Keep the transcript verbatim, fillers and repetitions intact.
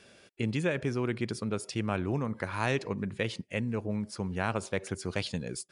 In dieser Episode geht es um das Thema Lohn und Gehalt und mit welchen Änderungen zum Jahreswechsel zu rechnen ist.